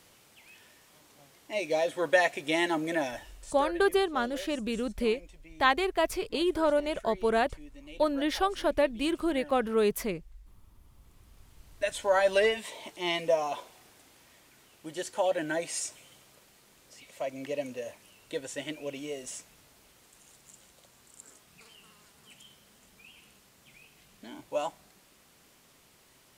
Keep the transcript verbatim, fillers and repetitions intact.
কন্ডোজের মানুষের বিরুদ্ধে তাদের কাছে এই ধরনের অপরাধ ও নৃশংসতার দীর্ঘ রেকর্ড রয়েছে।